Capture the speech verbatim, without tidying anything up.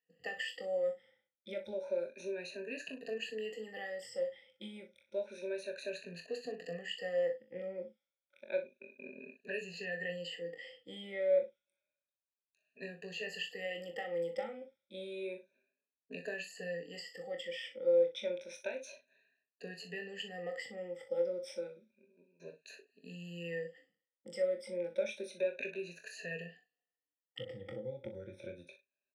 Так что я плохо занимаюсь английским, потому что мне это не нравится, и плохо занимаюсь актерским искусством, потому что, ну, родители ограничивают. И получается, что я не там и не там, и мне кажется, если ты хочешь чем-то стать, то тебе нужно максимум вкладываться вот, и делать именно то, что тебя приблизит к цели. А ты не пробовала поговорить с родителями?